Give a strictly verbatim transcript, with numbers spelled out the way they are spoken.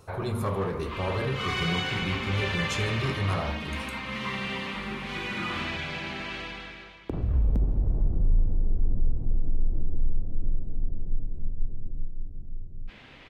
Miracoli in favore dei poveri, detenuti, vittime di incendi e malati.